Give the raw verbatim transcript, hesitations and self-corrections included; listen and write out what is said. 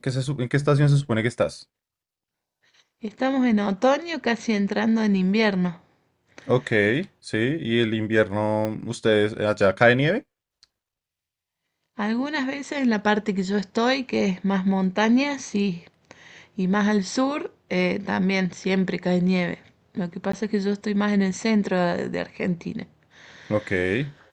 ¿Qué se, su- ¿en qué estación se supone que estás? Estamos en otoño, casi entrando en invierno. Ok, sí, y el invierno, ¿ustedes allá cae nieve? Algunas veces en la parte que yo estoy, que es más montaña, sí, y más al sur, eh, también siempre cae nieve. Lo que pasa es que yo estoy más en el centro de, de Argentina. Ok.